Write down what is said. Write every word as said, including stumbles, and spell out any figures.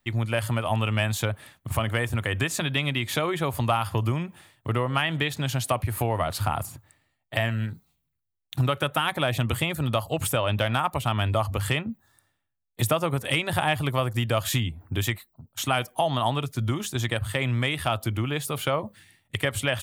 ik moet leggen met andere mensen. Waarvan ik weet van oké, okay, dit zijn de dingen die ik sowieso vandaag wil doen. Waardoor mijn business een stapje voorwaarts gaat. En omdat ik dat takenlijstje aan het begin van de dag opstel en daarna pas aan mijn dag begin, is dat ook het enige eigenlijk wat ik die dag zie. Dus ik sluit al mijn andere to-do's. Dus ik heb geen mega to-do list of zo. Ik heb slechts